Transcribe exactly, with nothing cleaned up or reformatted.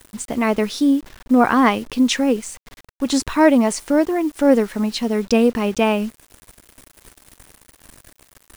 that neither he nor I can trace, which is parting us further and further from each other day by day.